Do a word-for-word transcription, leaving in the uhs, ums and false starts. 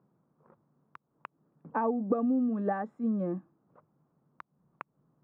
Awu gbemumu le asinye.